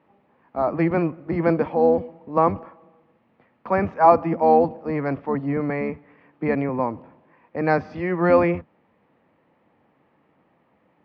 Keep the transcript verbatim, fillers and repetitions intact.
uh, leaving, leaving the whole lump. Cleanse out the old leaven, for you may be a new lump. And as you really